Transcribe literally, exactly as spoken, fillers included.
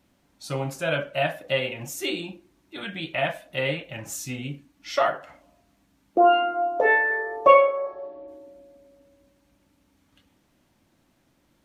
So instead of F, A, and C, it would be F, A, and C sharp.